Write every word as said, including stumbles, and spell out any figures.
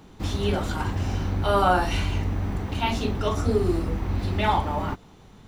พี่เหรอคะเออแค่คิดก็คือคิดไม่ออกแล้วอะ